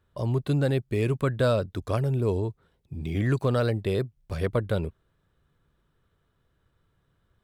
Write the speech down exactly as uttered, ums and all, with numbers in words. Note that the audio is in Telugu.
అమ్ముతుందనే పేరు పడ్డ దుకాణంలో నీళ్ళు కొనాలంటే భయపడ్డాను.